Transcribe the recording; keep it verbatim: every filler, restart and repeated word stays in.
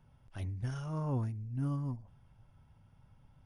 I know, I know.